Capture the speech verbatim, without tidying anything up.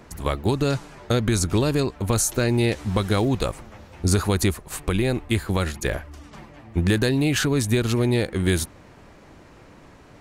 два года обезглавил восстание багаудов, захватив в плен их вождя. Для дальнейшего сдерживания вез...